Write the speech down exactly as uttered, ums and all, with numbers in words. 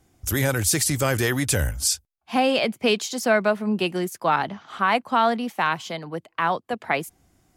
three sixty-five day returns. Hey, it's Paige DeSorbo from Giggly Squad. High quality fashion without the price